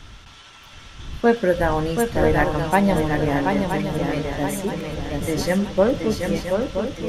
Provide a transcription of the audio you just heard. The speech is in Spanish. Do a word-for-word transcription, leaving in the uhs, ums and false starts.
Fue protagonista de la campaña mundial de Brasil de Jean-Paul Gaultier.